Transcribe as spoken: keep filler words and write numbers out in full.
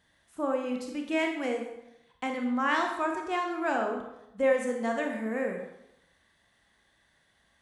for you to begin with, and a mile further down the road there is another herd.